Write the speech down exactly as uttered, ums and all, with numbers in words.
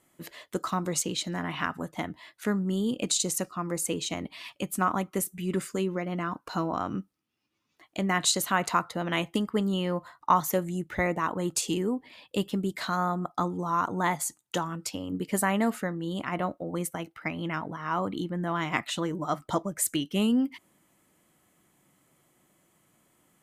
the conversation that I have with him. For me, it's just a conversation. It's not like this beautifully written out poem. And that's just how I talk to him. And I think when you also view prayer that way too, it can become a lot less daunting, because I know for me, I don't always like praying out loud, even though I actually love public speaking.